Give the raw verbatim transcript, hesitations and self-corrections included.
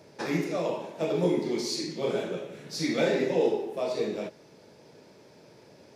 一跳，他的梦就醒过来了。醒来以后，发现他